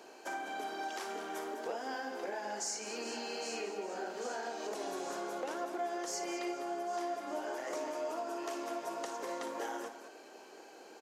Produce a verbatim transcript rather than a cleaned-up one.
Попроси у облаков, попроси у облаков.